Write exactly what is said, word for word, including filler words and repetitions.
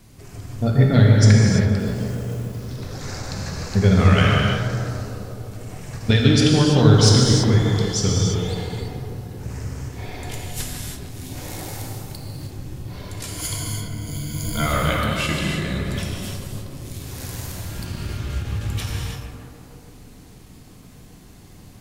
Uh, hey, all right, same thing. We're gonna, all right. They lose torque or stupid quick, so. Alright, I'm shooting again.